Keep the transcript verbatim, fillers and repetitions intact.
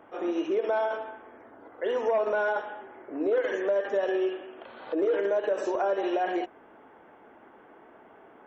فيهما عظم نعمة نعمة سؤال الله